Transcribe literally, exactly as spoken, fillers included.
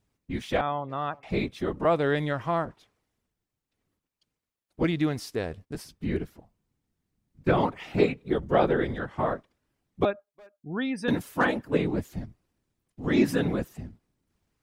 You shall not hate your brother in your heart. What do you do instead? This is beautiful. Don't hate your brother in your heart, but reason frankly with him. Reason with him.